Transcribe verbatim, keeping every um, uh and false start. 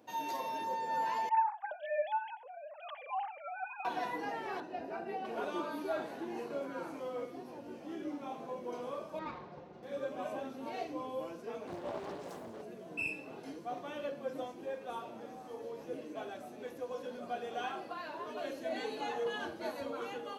Papa est représenté par M. Roger Duval. Si M. Roger Duval est là, M. Roger Duval est là.